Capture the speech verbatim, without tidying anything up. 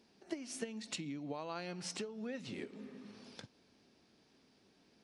these things to you while I am still with you,